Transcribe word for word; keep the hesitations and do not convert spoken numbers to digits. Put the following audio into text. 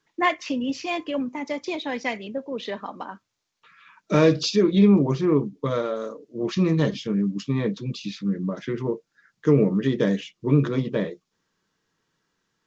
那请您先给我们大家介绍一下您的故事好吗？呃，其实因为我是呃五十年代生人，五十年代中期生人吧，所以说跟我们这一代文革一代